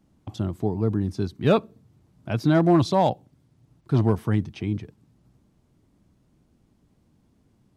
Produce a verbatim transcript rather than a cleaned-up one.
in at Fort Liberty and says, yep, that's an airborne assault, because we're afraid to change it.